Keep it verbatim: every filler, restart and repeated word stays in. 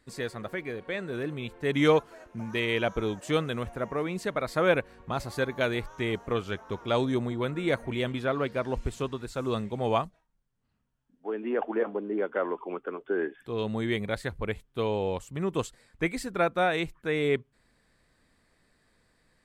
de Santa Fe, que depende del Ministerio de la Producción de nuestra provincia, para saber más acerca de este proyecto. Claudio, muy buen día. Julián Villalba y Carlos Pesotto te saludan. ¿Cómo va? Buen día, Julián. Buen día, Carlos. ¿Cómo están ustedes? Todo muy bien. Gracias por estos minutos. ¿De qué se trata este